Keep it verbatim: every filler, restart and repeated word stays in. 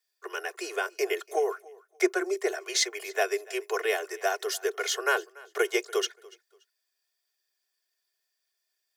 nativa en el Core, que permite la visibilidad en tiempo real de datos de personal, proyectos